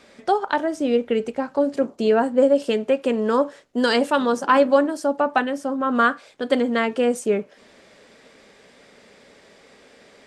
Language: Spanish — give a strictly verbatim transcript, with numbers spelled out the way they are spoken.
A recibir críticas constructivas desde gente que no, no es famosa. Ay, vos no sos papá, no sos mamá, no tenés nada que decir.